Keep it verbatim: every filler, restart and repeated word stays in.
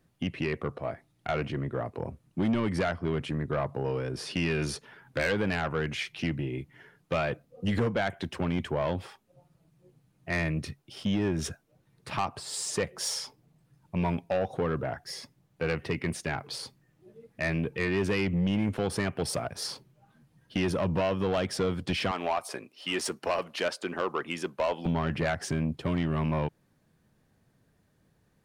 E P A per play out of Jimmy Garoppolo. We know exactly what Jimmy Garoppolo is. He is better than average Q B, but you go back to twenty twelve, and he is top six among all quarterbacks that have taken snaps. And it is a meaningful sample size. He is above the likes of Deshaun Watson. He is above Justin Herbert. He's above Lamar Jackson, Tony Romo.